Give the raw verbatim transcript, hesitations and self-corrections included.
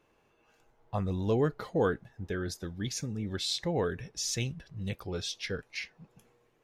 On the lower court there is the recently restored Saint Nicholas Church.